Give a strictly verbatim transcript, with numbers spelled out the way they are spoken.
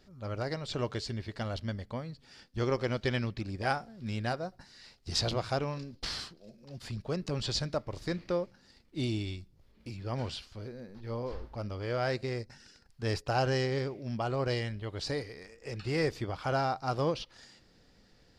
La verdad que no sé lo que significan las meme coins. Yo creo que no tienen utilidad ni nada. Y esas bajaron pff, un cincuenta, un sesenta por ciento. Y, y vamos, fue, yo cuando veo ahí que de estar eh, un valor en, yo qué sé, en diez y bajar a, a dos,